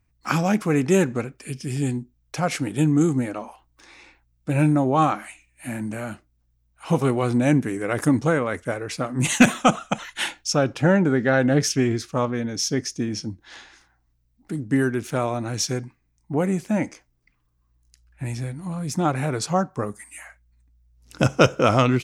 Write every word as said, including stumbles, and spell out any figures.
I liked what he did, but it, it didn't touch me. It didn't move me at all. But I didn't know why. And uh, hopefully it wasn't envy that I couldn't play like that or something. You know? So I turned to the guy next to me, who's probably in his sixties, and big bearded fella, and I said, "What do you think?" And he said, "Well, he's not had his heart broken yet." I understand.